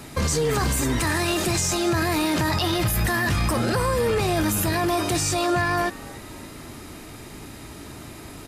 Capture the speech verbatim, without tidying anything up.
伝えてしまえばいつかこの夢は覚めてしまう。